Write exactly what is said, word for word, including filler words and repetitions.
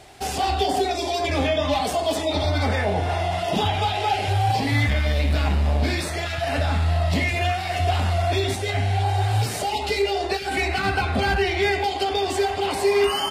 Só a torcida do Clube do Remo agora, só a torcida do Clube do Remo. Vai, vai, vai! Direita, esquerda, direita, esquerda. Só quem não deve nada pra ninguém, volta a mãozinha pra cima.